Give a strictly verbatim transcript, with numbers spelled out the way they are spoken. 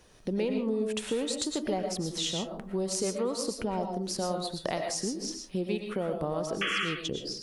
The men moved first to the blacksmith shop, where several supplied themselves with axes, heavy crowbars and sledges.